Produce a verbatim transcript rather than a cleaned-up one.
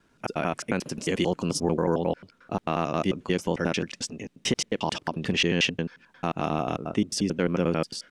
uh, expensive vehicles world, uh, vehicle purchase, tip top condition, uh, these are the most